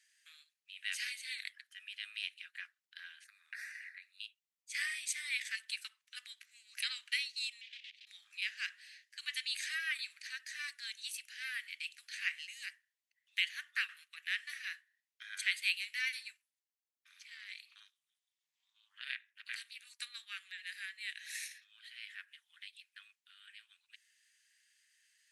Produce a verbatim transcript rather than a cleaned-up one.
มีแบบใช่ใช่จะมีดาเมจเกี่ยวกับเอ่อสมองอะไรอย่างนี้ใช่ใช่ค่ะเกี่ยวกับระบบหูระบบได้ยินหมองเนี้ยค่ะคือมันจะมีค่าอยู่ถ้าค่าเกินยี่สิบห้าเนี่ยเด็กต้องถ่ายเลือดแต่ถ้าต่ำกว่านั้นนะคะฉายแสงยังได้อยู่ใช่ถ้ามีลูกต้องระวังเลยนะคะเนี่ยใช่ครับเนี่ยโอ้ได้ยินต้องเออเนี่ยผมก็ไม่